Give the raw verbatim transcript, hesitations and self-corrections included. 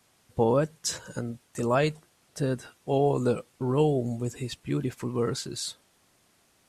Poet, and delighted all the Rome with his beautiful verses.